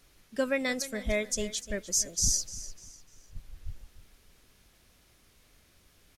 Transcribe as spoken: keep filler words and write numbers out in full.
Governance for heritage purposes.